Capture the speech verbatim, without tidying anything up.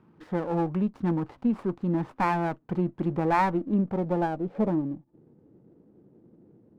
se o ogljičnem odtisu, ki nastaja pri pridelavi in predelavi hrane.